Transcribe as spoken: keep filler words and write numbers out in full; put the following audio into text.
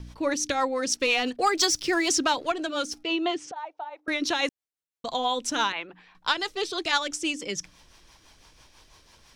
core Star Wars fan, or just curious about one of the most famous sci-fi franchises of all time, Unofficial Galaxies is